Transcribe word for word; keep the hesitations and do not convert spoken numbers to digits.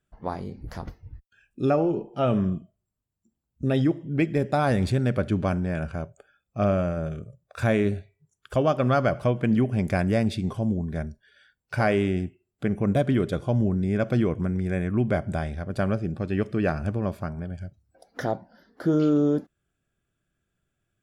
ไว้ครับแล้วในยุค Big Data อย่างเช่นในปัจจุบันเนี่ยนะครับใครเขาว่ากันว่าแบบเขาเป็นยุคแห่งการแย่งชิงข้อมูลกันใครเป็นคนได้ประโยชน์จากข้อมูลนี้แล้วประโยชน์มันมีอะไรในรูปแบบใดครับอาจารย์วสินทร์พอจะยกตัวอย่างให้พวกเราฟังได้ไหมครับครับคือ